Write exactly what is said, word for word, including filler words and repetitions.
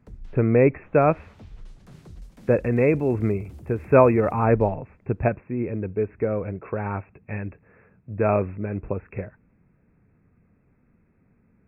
to make stuff that enables me to sell your eyeballs to Pepsi and Nabisco and Kraft and Dove Men Plus Care.